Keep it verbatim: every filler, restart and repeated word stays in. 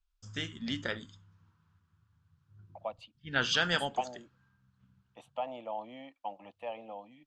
C'est l'Italie, Croatie. qui n'a jamais remporté. Espagne, Espagne, ils l'ont eu. Angleterre, ils l'ont eu.